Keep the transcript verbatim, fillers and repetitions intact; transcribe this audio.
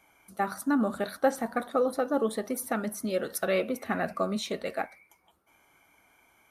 დახსნა მოხერხდა საქართველოსა და რუსეთის სამეცნიერო წრეების თანადგომის შედეგად.